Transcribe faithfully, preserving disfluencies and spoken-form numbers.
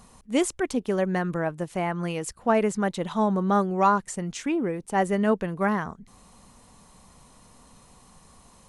This particular member of the family is quite as much at home among rocks and tree roots as in open ground.